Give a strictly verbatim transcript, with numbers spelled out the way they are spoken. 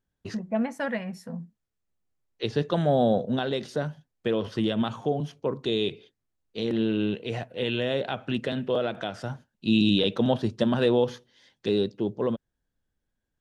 Explícame sobre eso. Eso es como un Alexa, pero se llama Homes porque él, es- él eh, aplica en toda la casa y hay como sistemas de voz que tú por lo